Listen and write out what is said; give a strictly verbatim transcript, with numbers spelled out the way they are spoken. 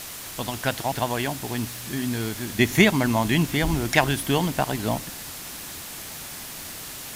pendant quatre ans travaillant pour une, une, des firmes allemandes, une firme, Karlsturm par exemple.